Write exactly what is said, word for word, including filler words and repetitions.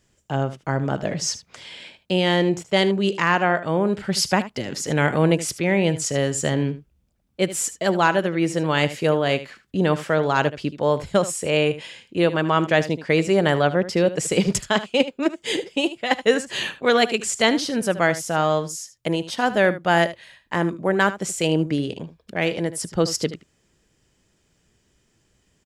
of our mothers. And then we add our own perspectives and our own experiences. And it's a lot of the reason why I feel like, you know, for a lot of people, they'll say, you know, my mom drives me crazy and I love her too at the same time, because we're like extensions of ourselves and each other, but um, we're not the same being, right? And it's supposed to be